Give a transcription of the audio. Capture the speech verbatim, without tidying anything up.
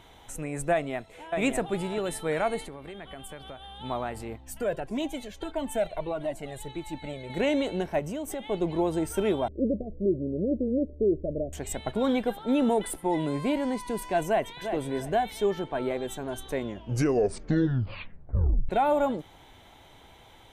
издания. Певица поделилась своей радостью во время концерта в Малайзии. Стоит отметить, что концерт обладательницы пяти премий Грэмми находился под угрозой срыва. И до последней минуты никто из собравшихся поклонников не мог с полной уверенностью сказать, что звезда все же появится на сцене. Дело в том, трауром